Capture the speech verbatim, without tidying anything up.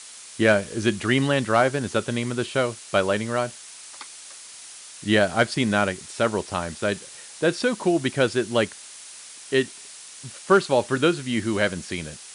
Yeah, is it Dreamland Drive-In? Is that the name of the show by Lightning Rod? Yeah, I've seen that several times. I that's so cool because it like it. First of all, for those of you who haven't seen it,